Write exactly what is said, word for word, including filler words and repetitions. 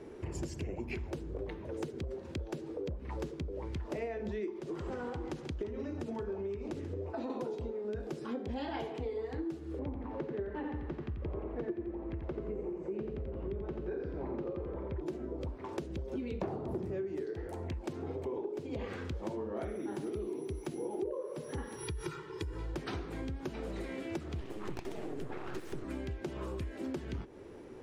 This is cake. Hey, Angie. Uh, can you lift more than me? How much can you lift? I bet I can. Oh, here. Okay. It's easy. You want this one though? You mean both? Heavier. Both? Yeah. Alrighty, uh, Lou. Whoa.